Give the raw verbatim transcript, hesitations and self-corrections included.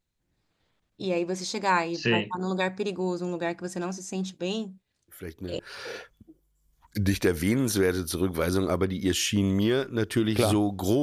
E aí você chegar e vai Sim. estar num lugar perigoso, um lugar que você não se sente bem. Vielleicht 'ne nicht erwähnenswerte Zurückweisung, aber die erschien mir natürlich Klar. so gro